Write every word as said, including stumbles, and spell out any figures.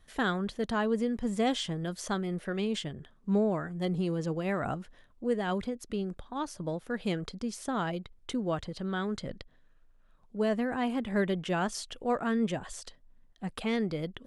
found that I was in possession of some information, more than he was aware of, without its being possible for him to decide to what it amounted. Whether I had heard a just or unjust, a candid